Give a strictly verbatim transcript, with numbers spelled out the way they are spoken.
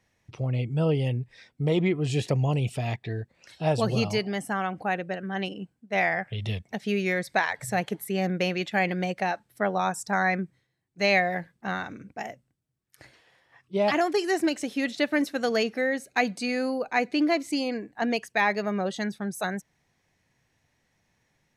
point eight million. Maybe it was just a money factor as well. Well, he did miss out on quite a bit of money there. He did. A few years back. So I could see him maybe trying to make up for lost time there. Um, but yeah, I don't think this makes a huge difference for the Lakers. I do. I think I've seen a mixed bag of emotions from Suns